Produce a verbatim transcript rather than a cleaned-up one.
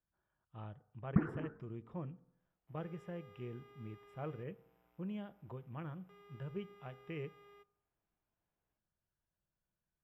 ᱟᱨ ᱵᱟᱨᱜᱮᱥᱟᱭ ᱛᱩᱨᱩᱭ ᱠᱷᱚᱱ ᱵᱟᱨᱜᱮᱥᱟᱭ ᱜᱮᱞ ᱢᱤᱫ ᱥᱟᱞᱨᱮ ᱩᱱᱤᱭᱟᱜ ᱜᱚᱡ ᱢᱟᱲᱟᱝ ᱫᱷᱟᱹᱵᱤᱡ ᱟᱡᱛᱮ